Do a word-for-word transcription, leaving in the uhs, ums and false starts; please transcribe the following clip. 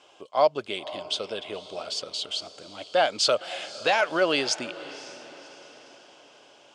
obligate him so that he'll bless us or something like that. And so that really is the